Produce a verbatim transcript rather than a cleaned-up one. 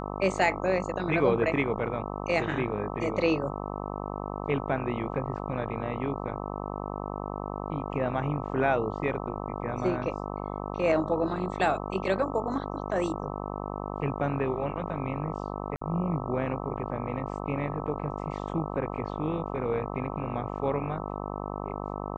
Exacto, ese también lo Digo, de compré. trigo, perdón. Eh, De Ajá, trigo, de de trigo. trigo. El pan de yuca sí es con harina de yuca y queda más inflado, ¿cierto? Que queda Sí, que más... queda un poco más inflado. Y creo que un poco más tostadito. El pan de bono también es, es muy bueno porque también es, tiene ese toque así súper quesudo, pero es- tiene como más forma. eh,